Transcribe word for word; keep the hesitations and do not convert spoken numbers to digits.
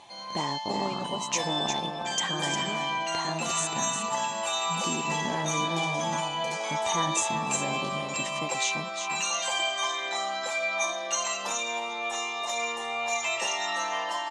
Babylon, Troy, Tyre, Palestine, and even early Rome were passing already into fiction.